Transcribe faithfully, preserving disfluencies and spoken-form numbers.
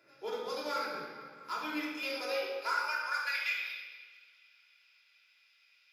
ஒரு பொதுவானது. அபிவிருத்தி என்பதை நாங்கள் புறக்கணிக்கிறோம்.